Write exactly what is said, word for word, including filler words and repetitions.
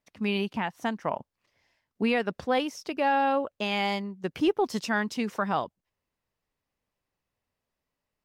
Community Cast Central. We are the place to go and the people to turn to for help.